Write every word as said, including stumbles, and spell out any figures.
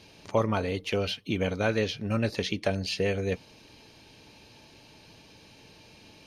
Forma de hechos y verdades no necesitan ser definidos.